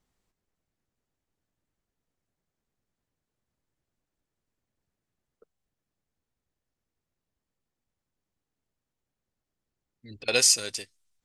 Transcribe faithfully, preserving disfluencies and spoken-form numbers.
Interessante.